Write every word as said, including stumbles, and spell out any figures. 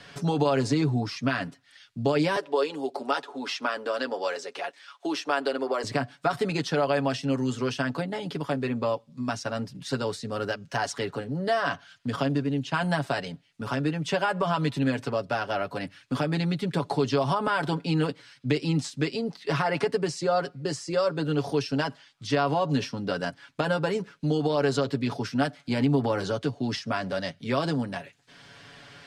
مبارزه هوشمند. باید با این حکومت هوشمندانه مبارزه کرد. هوشمندانه مبارزه کرد. وقتی میگه چراغای ماشین رو روز روشن کنید، نه اینکه بخوایم بریم با مثلا صدا و سیما رو تسخیر کنیم، نه، میخوایم ببینیم چند نفریم، میخوایم ببینیم چقدر با هم میتونیم ارتباط برقرار کنیم، میخوایم ببینیم میتونیم تا کجاها مردم اینو به این به این حرکت بسیار بسیار بدون خشونت جواب نشون دادن. بنابراین مبارزات بی خشونت یعنی مبارزات هوشمندانه. یادمون نره.